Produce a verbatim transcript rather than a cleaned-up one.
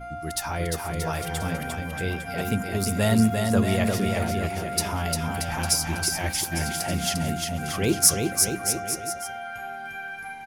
retire, retire from life touring. It, I think it was then, then that we actually had the time capacity to actually intentionally create.